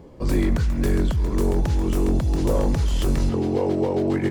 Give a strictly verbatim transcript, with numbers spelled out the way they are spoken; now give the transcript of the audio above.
Alayım endes vuru huzu ulan sundu wow wow